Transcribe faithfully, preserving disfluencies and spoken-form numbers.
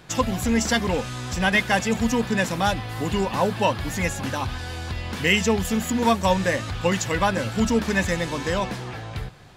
첫 우승을 시작으로 지난해까지 호주 오픈에서만 모두 아홉 번 우승했습니다. 메이저 우승 이십 번 가운데 거의 절반을 호주 오픈에서 해낸 건데요.